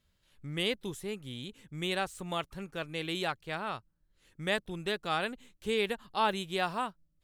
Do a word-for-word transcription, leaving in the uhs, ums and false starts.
में तुसें गी मेरा समर्थन करने लेई आखेआ हा! में तुं'दे कारण खेढ हारी गेआ हा!